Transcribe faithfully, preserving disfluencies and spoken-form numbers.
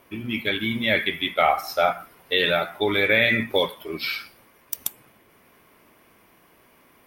L'unica linea che vi passa è la Coleraine-Portrush.